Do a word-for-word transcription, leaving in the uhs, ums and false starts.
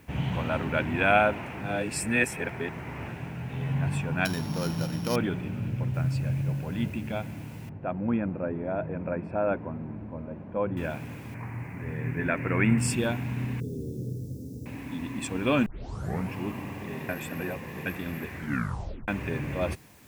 con la ruralidad. La ISNES es eh, nacional en todo el territorio, tiene una importancia geopolítica, está muy enraizada, enraizada con, con la historia de, de la provincia eh, y, y sobre todo en Chubut, que eh, en realidad tiene un destino en todas